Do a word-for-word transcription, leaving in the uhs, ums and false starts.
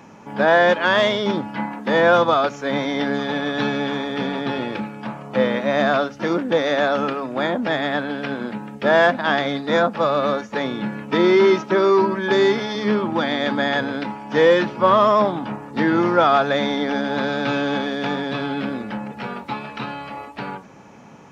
that I ain't never seen. There's two little women that I ain't never seen. These two little women just from New Orleans.